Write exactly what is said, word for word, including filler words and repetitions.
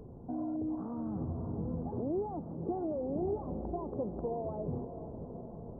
Yes, Jimmy, yes, that's a boy.